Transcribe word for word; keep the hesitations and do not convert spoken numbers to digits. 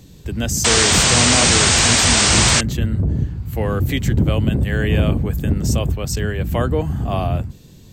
the necessary stormwater retention and detention for future development area within the Southwest area of Fargo. Uh,